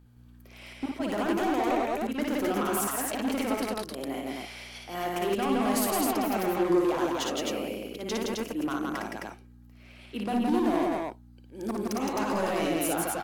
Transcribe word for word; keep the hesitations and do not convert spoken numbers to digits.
Poi davanti a loro vi mettete una maschera e mettete tutto bene, eh, che il nonno è soltanto a fare un lungo viaggio e la gente vi manca. Il bambino non prova coerenza,